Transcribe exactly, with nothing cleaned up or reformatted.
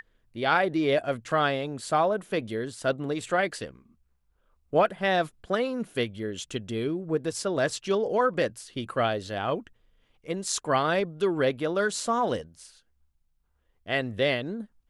The idea of trying solid figures suddenly strikes him. "What have plane figures to do with the celestial orbits?" he cries out. "Inscribe the regular solids." And then,